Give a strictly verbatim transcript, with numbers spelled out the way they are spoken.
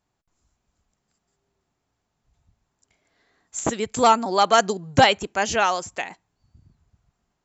светлану лободу дайте пожалуйста